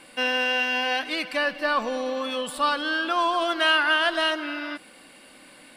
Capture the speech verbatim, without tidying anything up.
ملائكته يصلون على النبي